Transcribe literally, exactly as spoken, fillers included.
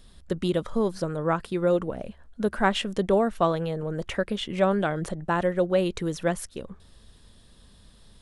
The beat of hooves on the rocky roadway, the crash of the door falling in when the Turkish gendarmes had battered away to his rescue.